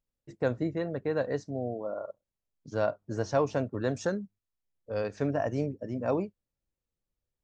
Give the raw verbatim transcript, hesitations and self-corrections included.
كان في فيلم كده اسمه ذا ذا شاوشانك ريديمشن. الفيلم ده قديم قديم قوي.